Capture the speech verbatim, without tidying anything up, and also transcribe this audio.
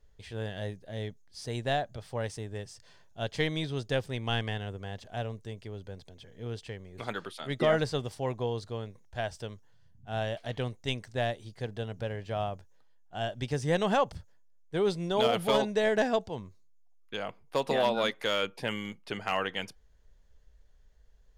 Make sure that I, I say that before I say this. Uh, Trey Muse was definitely my man of the match. I don't think it was Ben Spencer. It was Trey Muse. one hundred percent. Regardless yeah. of the four goals going past him, uh, I don't think that he could have done a better job uh, because he had no help. There was no, no one felt, there to help him. Yeah, felt a yeah, lot no. like uh, Tim Tim Howard against